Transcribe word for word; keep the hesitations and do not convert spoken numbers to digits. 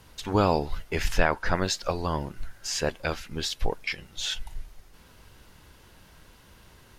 'Well, if thou comest alone,' said of misfortunes.